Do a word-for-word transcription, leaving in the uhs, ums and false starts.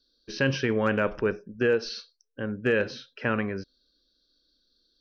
essentially wind up with this and this counting as